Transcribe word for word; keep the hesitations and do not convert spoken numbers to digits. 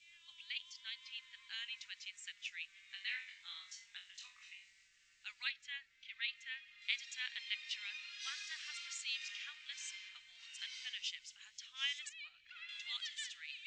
of late nineteenth and early twentieth century American art and photography. A writer, curator, editor and lecturer, Wanda has received countless awards and fellowships for her tireless work to art history,